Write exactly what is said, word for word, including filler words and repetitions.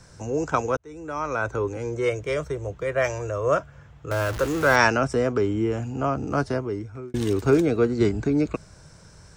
Muốn không có tiếng đó là thường An Giang kéo thêm một cái răng nữa là tính ra nó sẽ bị nó nó sẽ bị hư nhiều thứ nha cô chú chị. Thứ nhất là